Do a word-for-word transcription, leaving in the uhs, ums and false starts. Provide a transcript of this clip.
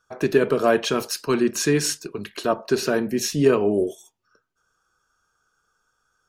sagte der Bereitschaftspolizist und klappte sein Visier hoch.